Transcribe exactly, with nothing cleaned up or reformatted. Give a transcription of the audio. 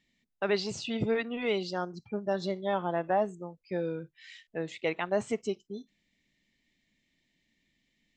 Ah ben, j'y suis venue et j'ai un diplôme d'ingénieur à la base, donc euh, euh, je suis quelqu'un d'assez technique.